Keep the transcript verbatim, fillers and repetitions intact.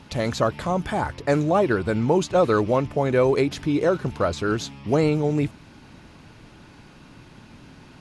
Tanks are compact and lighter than most other one point oh H P air compressors, weighing only